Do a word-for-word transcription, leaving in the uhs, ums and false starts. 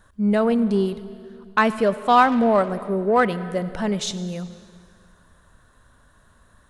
No, indeed. I feel far more like rewarding than punishing you.